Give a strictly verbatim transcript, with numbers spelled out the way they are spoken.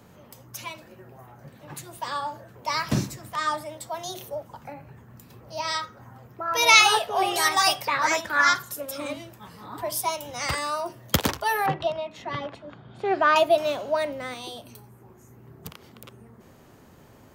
ten, two thousand twenty-four. Yeah. Mom, but I only like Minecraft ten percent now. But we're gonna try to survive in it one night.